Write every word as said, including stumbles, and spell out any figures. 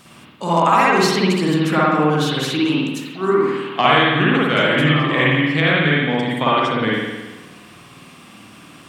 Oh, I always think that the trombonists are singing through. I agree with that, and you, and you can make multiphonics that make